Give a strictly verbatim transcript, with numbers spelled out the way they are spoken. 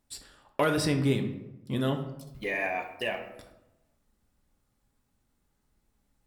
are the same game, you know? Yeah, yeah.